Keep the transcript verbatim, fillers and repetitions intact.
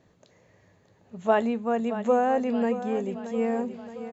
вали вали валим на гелике